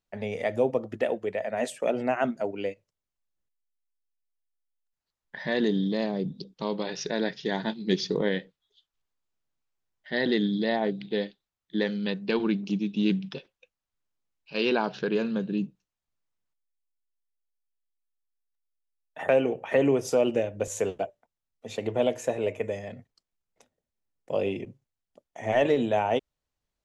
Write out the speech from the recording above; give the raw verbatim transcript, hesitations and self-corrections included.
يعني اجاوبك بده او بده، انا عايز سؤال نعم او لا. هل اللاعب طب هسألك يا عم سؤال. هل اللاعب ده لما الدوري الجديد يبدأ هيلعب في ريال مدريد؟ حلو حلو السؤال ده، بس لا، مش هجيبها لك سهلة كده يعني. طيب، هل اللاعب